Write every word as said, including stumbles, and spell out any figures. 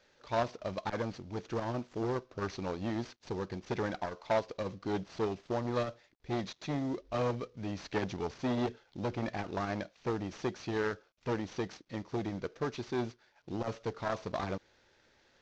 cost of items withdrawn for personal use. So we're considering our cost of goods sold formula, page two of the Schedule C, looking at line thirty-six here, thirty-six including the purchases less the cost of items